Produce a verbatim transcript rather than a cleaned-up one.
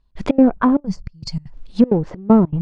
They are ours, Peter, yours and mine.